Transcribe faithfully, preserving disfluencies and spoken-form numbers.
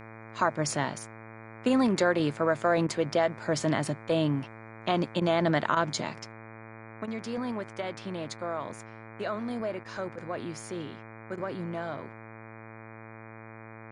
Harper says, feeling dirty for referring to a dead person as a thing, an inanimate object. When you're dealing with dead teenage girls, the only way to cope with what you see, with what you know,